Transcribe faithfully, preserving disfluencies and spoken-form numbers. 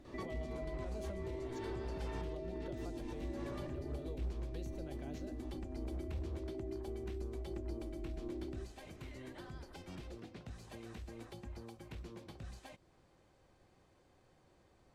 Quan la tramuntana s'emborratxa i la murta fa tapell, llaurador, vés-te'n a casa.